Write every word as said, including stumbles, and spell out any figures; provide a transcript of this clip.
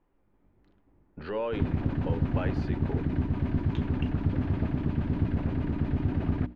Drawing of bicycle.